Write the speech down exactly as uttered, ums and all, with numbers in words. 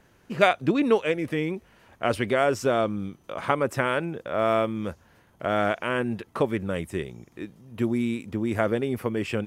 Do we know anything as regards um, Harmattan um, uh, and COVID nineteen? Do we do we have any information